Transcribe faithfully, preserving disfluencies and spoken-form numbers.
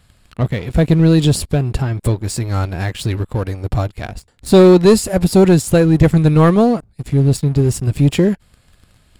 Okay, if I can really just spend time focusing on actually recording the podcast. So this episode is slightly different than normal, if you're listening to this in the future.